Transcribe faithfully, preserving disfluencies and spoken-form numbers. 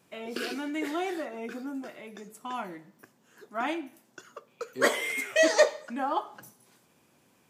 egg, and then they lay the egg, and then the egg gets hard. Right? No?